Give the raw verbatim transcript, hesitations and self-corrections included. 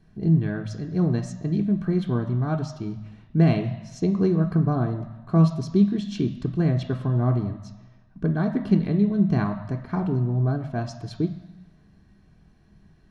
in nerves and illness and even praiseworthy modesty, may, singly or combined, cause the speaker's cheek to blanch before an audience, but neither can anyone doubt that coddling will manifest this weak